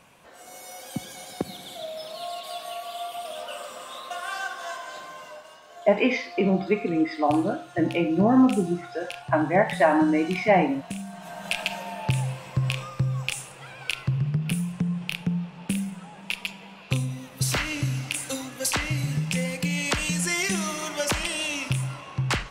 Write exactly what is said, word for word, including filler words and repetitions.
Er is in ontwikkelingslanden een enorme behoefte aan werkzame medicijnen.